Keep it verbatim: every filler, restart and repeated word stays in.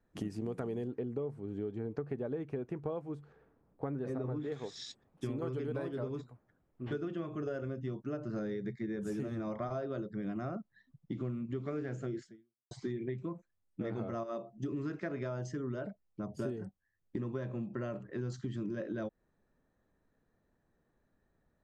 Quísimo también el, el Dofus. Yo, yo siento que ya le dediqué tiempo a Dofus cuando ya El estaba más viejo. Dofus, yo Si me no, acuerdo yo que le el hubiera Dofus, el dedicado Dofus, tiempo. el Ujú. Dofus yo me acuerdo de haber metido plata, o sea, de, de que de verdad yo Sí. también ahorraba igual lo que me ganaba. Y con, yo cuando ya estoy, estoy, estoy rico, me Ajá. compraba, yo no sé, cargaba el celular, la Sí. plata, y no podía comprar la suscripción, la, la